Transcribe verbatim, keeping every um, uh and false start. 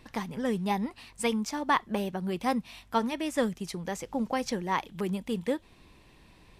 cả những lời nhắn dành cho bạn bè và người thân. Còn ngay bây giờ thì chúng ta sẽ cùng quay trở lại với những tin tức.